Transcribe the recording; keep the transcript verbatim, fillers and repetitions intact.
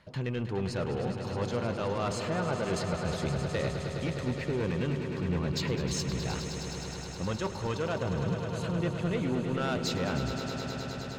나타내는 동사로 거절하다와 사양하다를 생각할 수 있는데 이 두 표현에는 분명한 차이가 있습니다. 먼저 거절하다는 상대편의 요구나 제안,